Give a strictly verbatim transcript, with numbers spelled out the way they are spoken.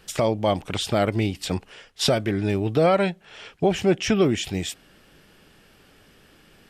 столбам, красноармейцам сабельные удары. В общем, это чудовищная история.